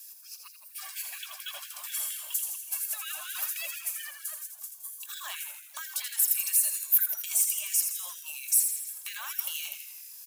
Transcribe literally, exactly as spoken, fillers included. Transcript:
Hi, I'm Janice Peterson from S B S World News, and I'm here